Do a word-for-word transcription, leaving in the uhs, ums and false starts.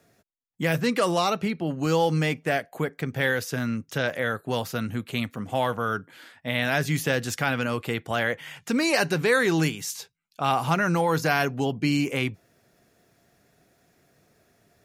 Yeah, I think a lot of people will make that quick comparison to Eric Wilson, who came from Harvard. And as you said, just kind of an okay player. To me, at the very least, uh, Hunter Nourzad will be a